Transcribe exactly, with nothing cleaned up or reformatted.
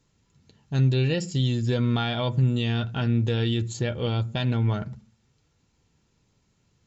And this is my opinion, and it's a final one.